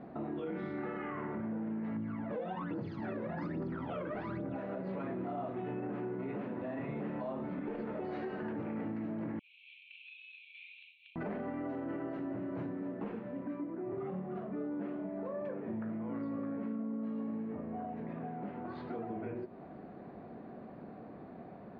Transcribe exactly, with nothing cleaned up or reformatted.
Loose. Hold the spirit loose. Let's right up in the name of Jesus. Still a bit.